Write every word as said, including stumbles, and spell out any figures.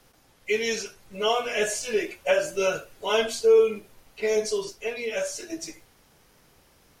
It is non-acidic as the limestone cancels any acidity.